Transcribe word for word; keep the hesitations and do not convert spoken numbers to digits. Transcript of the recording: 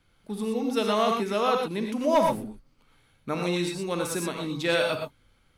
kuzungumza na wake za watu ni mtu mwovu. Na Mwenyezi Mungu anasema injaa